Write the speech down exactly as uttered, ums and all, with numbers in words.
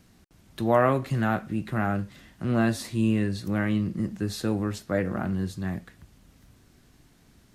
Dwaro cannot be crowned unless he is wearing the silver spike around his neck.